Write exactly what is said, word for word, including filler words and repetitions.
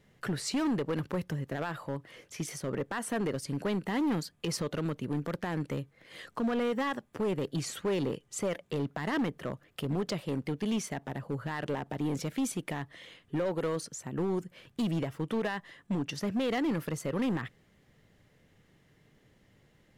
exclusión de buenos puestos de trabajo, si se sobrepasan de los cincuenta años, es otro motivo importante. Como la edad puede y suele ser el parámetro que mucha gente utiliza para juzgar la apariencia física, logros, salud y vida futura, muchos se esmeran en ofrecer una imagen